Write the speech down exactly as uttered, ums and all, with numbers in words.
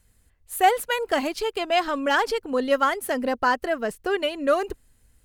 salesman કહે છે કે, મેં હમણાં જ એક મૂલ્યવાન સંગ્રહપાત્ર વસ્તુને નોંધ